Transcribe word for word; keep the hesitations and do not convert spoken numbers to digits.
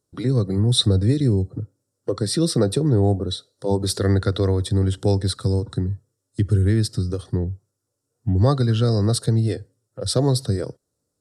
Блил оглянулся на двери и окна, покосился на темный образ, по обе стороны которого тянулись полки с колодками, и прерывисто вздохнул. Бумага лежала на скамье, а сам он стоял,